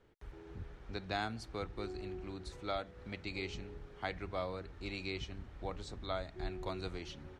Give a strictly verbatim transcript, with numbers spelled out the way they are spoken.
The dam's purpose includes flood mitigation, hydropower, irrigation, water supply and conservation.